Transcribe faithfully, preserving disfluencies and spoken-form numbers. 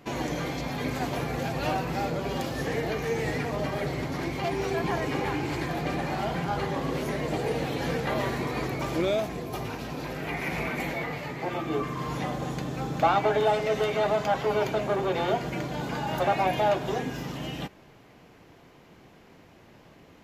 বাঁবড়ি লাইনে জায়গায় আবার মাসুরস্থান করবে রে সেটা কথা হচ্ছে